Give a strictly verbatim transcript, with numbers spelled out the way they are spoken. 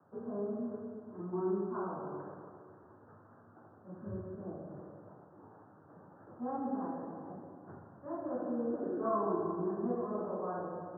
Faith and one power. The first day. Then God said, let there be a zone in the middle of the water